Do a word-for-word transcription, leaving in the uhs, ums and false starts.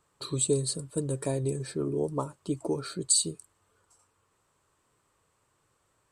出现省份的概念是罗马帝国时期。